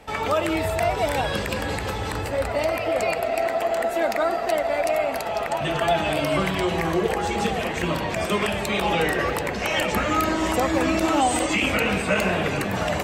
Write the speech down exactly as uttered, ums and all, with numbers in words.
What do you say to him? Say thank you. It's your birthday, baby. For your Washington Nationals, the left fielder, Andrew Stevenson.